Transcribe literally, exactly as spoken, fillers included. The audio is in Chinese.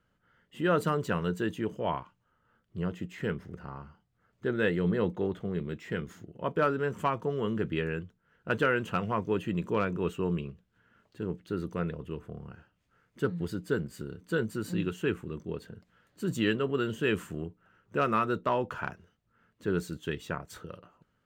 徐耀昌讲的这句话，你要去劝服他，对不对？有没有沟通？有没有劝服？啊，不要这边发公文给别人，啊，叫人传话过去，你过来给我说明，这个这是官僚作风啊，这不是政治，政治是一个说服的过程，自己人都不能说服，都要拿着刀砍，这个是最下策了。